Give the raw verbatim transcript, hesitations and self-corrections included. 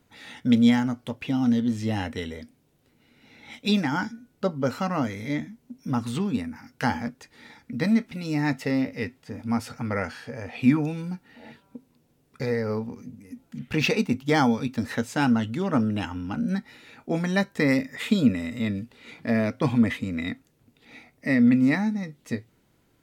منيان الطبيان بزيادة له إنا طب خراي مغزوين قات دن بنياته ات ماسخ أمرخ هيوم بريشايت تجاو ايتن خسامة جورا من عمان وملت خينة إن طهم خينة من يانت